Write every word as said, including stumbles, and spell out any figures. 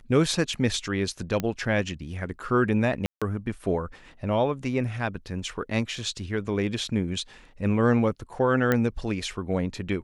No such mystery as the double tragedy had occurred in that neighborhood before, and all of the inhabitants were anxious to hear the latest news and learn what the coroner and the police were going to do.